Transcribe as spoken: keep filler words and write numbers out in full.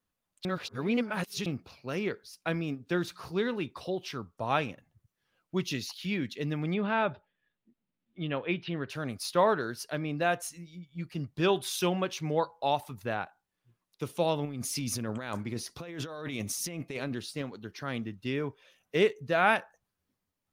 Are we imagining players? I mean, there's clearly culture buy-in, which is huge. And then when you have, you know, eighteen returning starters, I mean, that's, you can build so much more off of that the following season around, because players are already in sync. They understand what they're trying to do. It, that